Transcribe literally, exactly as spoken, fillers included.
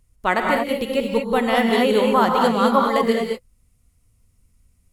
படத்திற்கு ticket book பண்ண விலை ரொம்ப அதிகமாக உள்ளது.